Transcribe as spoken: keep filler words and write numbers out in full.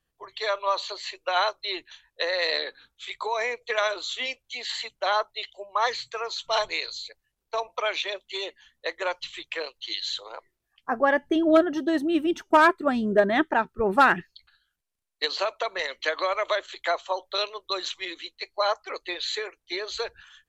porque a nossa cidade é, ficou entre as vinte cidades com mais transparência. Então, para a gente é gratificante isso, né? Agora tem o ano de dois mil e vinte e quatro ainda, né, para aprovar? Exatamente. Agora vai ficar faltando dois mil e vinte e quatro. Eu tenho certeza